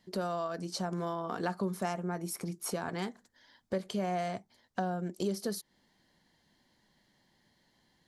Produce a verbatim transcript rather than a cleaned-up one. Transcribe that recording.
avuto, diciamo, la conferma di iscrizione perché ehm, io sto